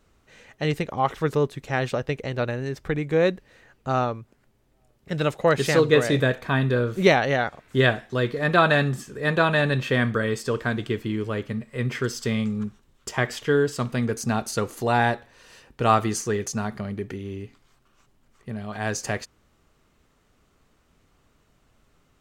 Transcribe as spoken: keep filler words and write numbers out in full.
And you think Oxford's a little too casual, I think End on End is pretty good. Um, and then, of course, it Chambray. Still gets you that kind of... Yeah, yeah. Yeah, like End on End, End on End and Chambray still kind of give you like an interesting texture, something that's not so flat, but obviously it's not going to be, you know, as text.